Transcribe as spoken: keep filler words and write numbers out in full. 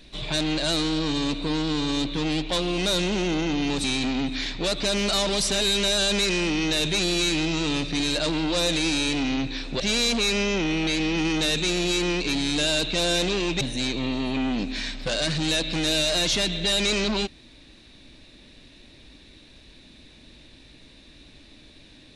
أن كنتم قوما مسلمين وكم أرسلنا من نبي في الأولين وفيهم من نبي إلا كانوا يستهزئون فأهلكنا أشد منهم